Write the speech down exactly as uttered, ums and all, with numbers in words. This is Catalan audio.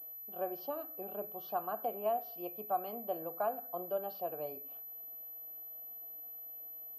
Revisar i reposar materials i equipament del local on dóna servei.